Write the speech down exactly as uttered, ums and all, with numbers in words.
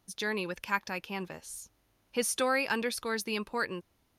journey with Cacti Canvas. His story underscores the importance